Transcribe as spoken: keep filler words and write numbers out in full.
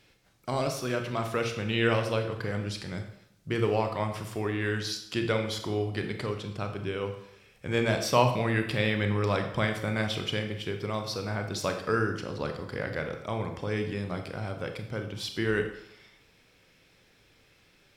Honestly, after my freshman year, I was like, okay, I'm just going to be the walk-on for four years, get done with school, get into coaching type of deal. And then that sophomore year came and we're like playing for the national championship. And all of a sudden I had this like urge. I was like, okay, I got to, I want to play again. Like I have that competitive spirit.